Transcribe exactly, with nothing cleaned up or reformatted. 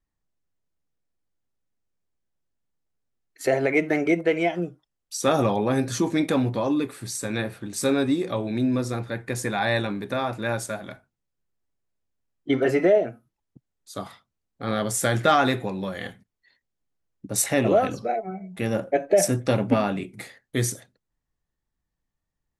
سهلة جدا جدا يعني. سهلة والله. انت شوف مين كان متألق في السنة في السنة دي، او مين مثلا خد كأس العالم بتاعها، هتلاقيها سهلة. يبقى زيدان. صح. انا بس سألتها عليك والله يعني. بس حلو خلاص حلو. بقى. كده خدتها. ستة أربعة ليك، اسأل.